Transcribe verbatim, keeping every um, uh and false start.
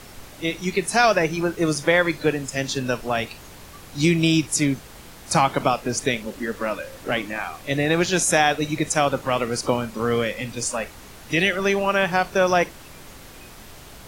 it, you could tell that he was. It was very good intention of like, you need to talk about this thing with your brother right now. And then it was just sad that like, you could tell the brother was going through it and just like didn't really want to have to like